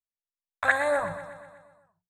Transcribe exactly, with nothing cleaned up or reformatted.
อ้าว